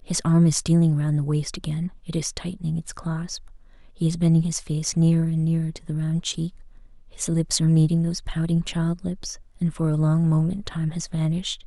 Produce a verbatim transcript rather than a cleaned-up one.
His arm is stealing round the waist again. It is tightening its clasp. He is bending his face nearer and nearer to the round cheek. His lips are meeting those pouting child lips, and for a long moment time has vanished.